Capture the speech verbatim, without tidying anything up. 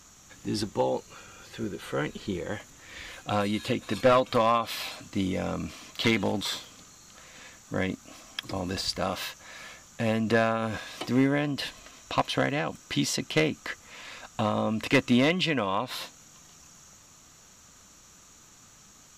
There's a bolt through the front here. Uh, you take the belt off, the um, cables, right, all this stuff, and uh, the rear end pops right out. Piece of cake. Um, to get the engine off,